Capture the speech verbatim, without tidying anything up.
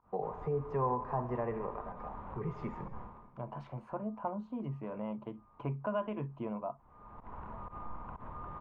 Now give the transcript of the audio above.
こう成長を感じられるのがなんか嬉しいですね。いや確かにそれ楽しいですよね。け結果が出るっていうのが